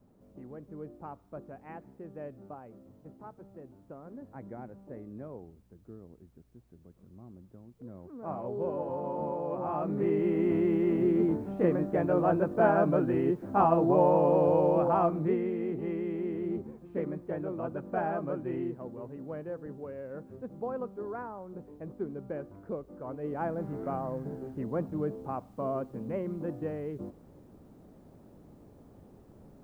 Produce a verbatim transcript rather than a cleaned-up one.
He went to his papa to ask his advice. His papa said, son, I gotta say no. The girl is your sister, but your mama don't know. Oh, woe ah me, shame and scandal on the family. Oh, woe ah me, shame and scandal on the family. Oh, well, he went everywhere. This boy looked around, and soon the best cook on the island he found. He went to his papa to name the day.